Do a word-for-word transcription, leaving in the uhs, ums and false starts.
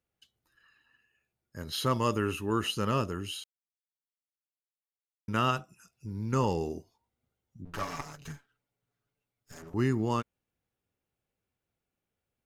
and some others worse than others, not know God. And we want